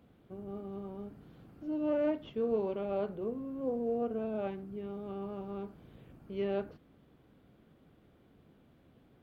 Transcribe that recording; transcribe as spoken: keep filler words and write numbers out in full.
З вечора до рання, як